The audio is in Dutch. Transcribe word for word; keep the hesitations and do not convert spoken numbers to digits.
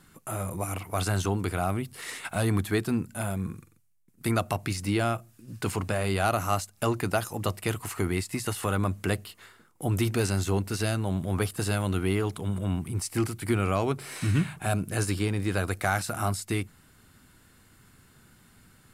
uh, waar, waar zijn zoon begraven ligt. Uh, je moet weten, um, ik denk dat Papis Dia de voorbije jaren haast elke dag op dat kerkhof geweest is. Dat is voor hem een plek om dicht bij zijn zoon te zijn, om, om weg te zijn van de wereld, om, om in stilte te kunnen rouwen. Mm-hmm. Um, hij is degene die daar de kaarsen aansteekt.